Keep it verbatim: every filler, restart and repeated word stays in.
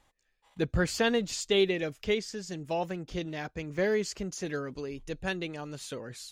The percentage stated of cases involving kidnapping varies considerably, depending on the source.